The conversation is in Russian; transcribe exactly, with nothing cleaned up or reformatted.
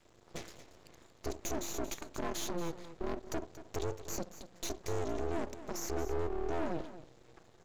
Тут шутка крашеная, но тут тридцать четыре лет последний бой.